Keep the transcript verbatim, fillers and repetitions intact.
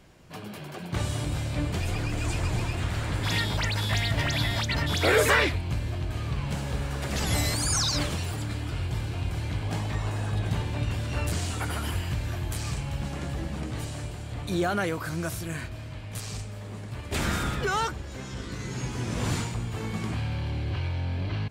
うるさい。嫌な予感がする。